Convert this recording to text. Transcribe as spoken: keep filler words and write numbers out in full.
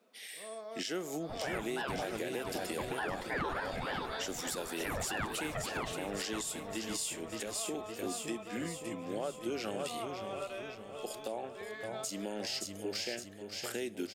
Je vous parlais de la galette des rois. Je vous avais expliqué qu'on mangeait ce délicieux gâteau au début du mois de janvier. Pourtant, dimanche prochain, près de